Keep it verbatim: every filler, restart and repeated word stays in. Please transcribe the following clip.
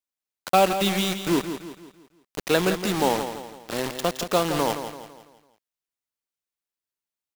Cardivi Group, Clementi Mall, and Choa Chu Kang North.